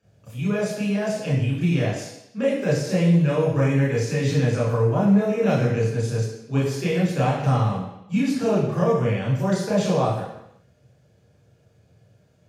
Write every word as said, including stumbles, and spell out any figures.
U S P S and U P S. Make the same no-brainer decision as over one million other businesses with Stamps dot com. Use code PROGRAM for a special offer.